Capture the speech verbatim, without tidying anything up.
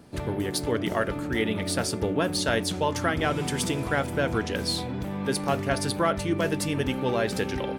where we explore the art of creating accessible websites while trying out interesting craft beverages. This podcast is brought to you by the team at Equalize Digital.